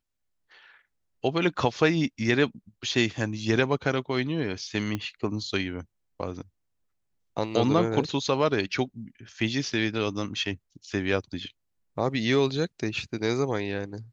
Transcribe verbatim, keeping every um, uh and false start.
O böyle kafayı yere şey yani yere bakarak oynuyor ya, Semih Kılınsoy gibi bazen. Anladım, Ondan evet. kurtulsa var ya, çok feci seviyede adam şey seviye atlayacak. Abi iyi olacak da işte ne zaman yani?